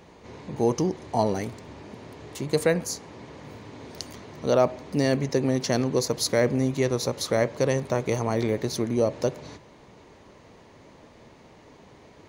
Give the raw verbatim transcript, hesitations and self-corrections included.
Go to online. ठीक है friends, अगर आपने अभी तक मेरे चैनल को सब्सक्राइब नहीं किया तो सब्सक्राइब करें ताकि हमारी लेटेस्ट वीडियो आप तक